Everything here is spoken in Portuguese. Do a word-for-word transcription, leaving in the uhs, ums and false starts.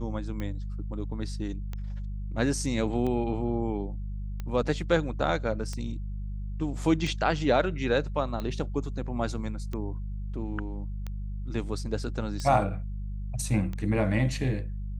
mais ou menos, que foi quando eu comecei ele. Mas assim, eu vou, vou, vou até te perguntar, cara, assim, tu foi de estagiário direto para analista? Quanto tempo mais ou menos tu, tu levou assim dessa transição? Cara, assim, primeiramente,